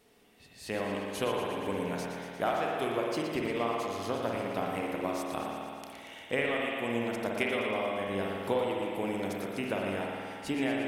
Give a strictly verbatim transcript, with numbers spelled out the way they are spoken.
Se on Soorin kuningas. Ja asettuivat Sittimin laaksossa sotarintaan heitä vastaan. Elamin kuningasta Kedorlaomeria, Koojivin kuningasta Titalia, Sinearin